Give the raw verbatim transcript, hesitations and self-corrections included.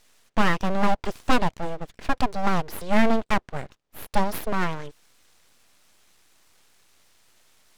back and lay pathetically with crooked legs yearning upward, still smiling.